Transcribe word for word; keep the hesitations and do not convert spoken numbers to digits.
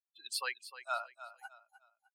It's like it's like. Uh, uh, uh,